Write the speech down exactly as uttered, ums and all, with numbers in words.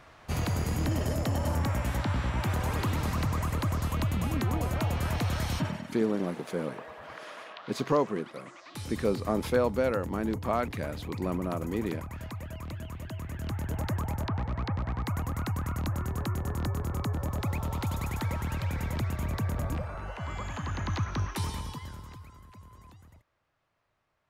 Feeling like a failure. It's appropriate, though, because on Fail Better, my new podcast with Lemonada Media,